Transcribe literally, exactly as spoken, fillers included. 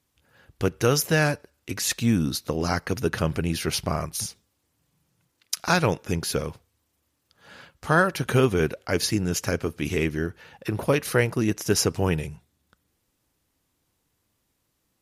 But does that excuse the lack of the company's response? I don't think so. Prior to COVID, I've seen this type of behavior, and quite frankly, it's disappointing.